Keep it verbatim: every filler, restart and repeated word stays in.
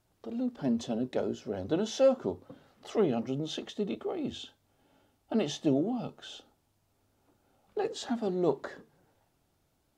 the loop antenna goes round in a circle, three hundred sixty degrees, and it still works. Let's have a look